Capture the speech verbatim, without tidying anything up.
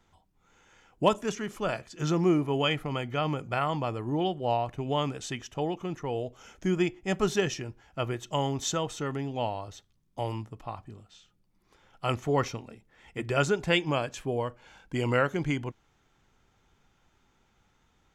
What this reflects is a move away from a government bound by the rule of law to one that seeks total control through the imposition of its own self-serving laws on the populace. Unfortunately, it doesn't take much for the American people